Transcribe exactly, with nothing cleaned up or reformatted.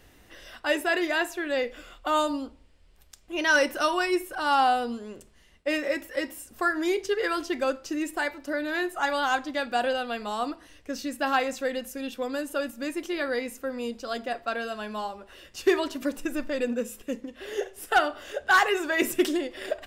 I said it yesterday. Um, you know, it's always, um, it, it's, it's for me to be able to go to these type of tournaments, I will have to get better than my mom because she's the highest rated Swedish woman. So it's basically a race for me to like get better than my mom to be able to participate in this thing. So that is basically